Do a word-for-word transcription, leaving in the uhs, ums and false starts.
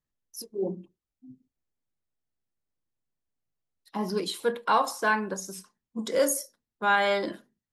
So, also ich würde auch sagen, dass es gut ist, weil